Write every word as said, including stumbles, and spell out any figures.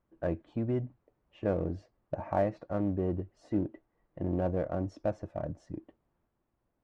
A qubid shows the highest unbid suit in another unspecified suit.